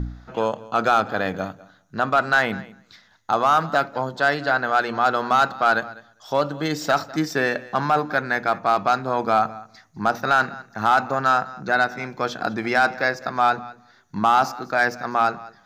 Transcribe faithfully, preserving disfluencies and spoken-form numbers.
को आगाह करेगा। नंबर नाइन, अवाम तक पहुंचाई जाने वाली मालूमात पर खुद भी सख्ती से अमल करने का पाबंद होगा। मसलन हाथ धोना, जरासीम कुश अद्वियात का इस्तेमाल, मास्क का इस्तेमाल,